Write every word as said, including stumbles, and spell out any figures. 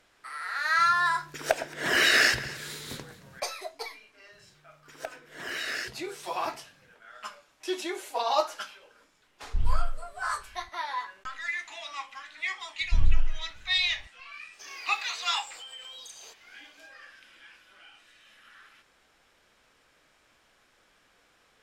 Did you fart? Did you fart?